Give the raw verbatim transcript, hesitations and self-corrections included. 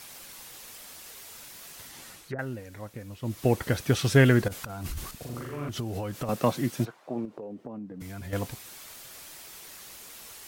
Jälleenrakennus on podcast, jossa selvitetään, kuinka Joensuu hoitaa taas itsensä kuntoon pandemian helpottua.